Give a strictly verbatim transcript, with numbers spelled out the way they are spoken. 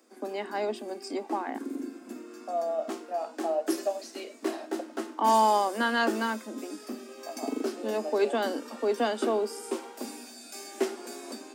你还有什么计划呀？呃，那呃吃东西。哦，那那那肯定，就是回转回转寿司。